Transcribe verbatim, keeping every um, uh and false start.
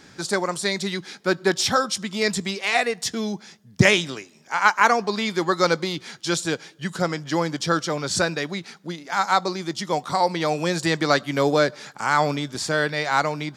Understand what I'm saying to you? The, the church began to be added to daily. I, I don't believe that we're going to be just a, you come and join the church on a Sunday. We, we, I, I believe that you're going to call me on Wednesday and be like, you know what? I don't need the serenade. I don't need